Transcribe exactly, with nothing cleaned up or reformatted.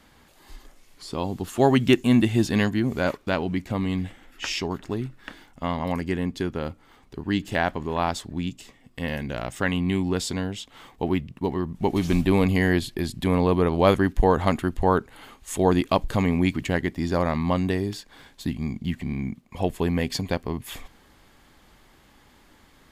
So before we get into his interview, that, that will be coming shortly, um, I want to get into the, the recap of the last week. And uh, for any new listeners, what we what we what we've been doing here is is doing a little bit of a weather report, hunt report for the upcoming week. We try to get these out on Mondays, so you can you can hopefully make some type of